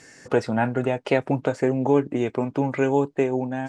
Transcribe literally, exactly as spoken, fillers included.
presionando ya que a punto de hacer un gol y de pronto un rebote, una